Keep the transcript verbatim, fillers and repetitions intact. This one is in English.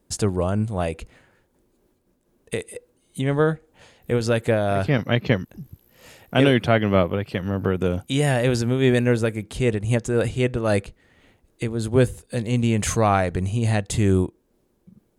to run. Like, it, you remember? It was like a. I can't. I can't. I know it, what you're talking about, but I can't remember the. Yeah, it was a movie, and there was like a kid, and he had to. He had to like. It was with an Indian tribe, and he had to